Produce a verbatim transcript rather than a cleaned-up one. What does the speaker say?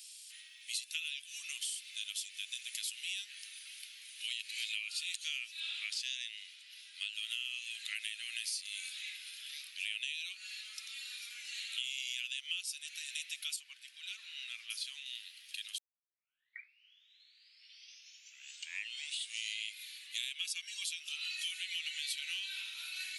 visitar a algunos de los intendentes que asumían. Hoy estuve en La Valleja, ayer en Maldonado, Canelones y Río Negro. Y además en este, en este caso particular una relación que nos... Y, y además amigos en común, como mismo lo mencionó,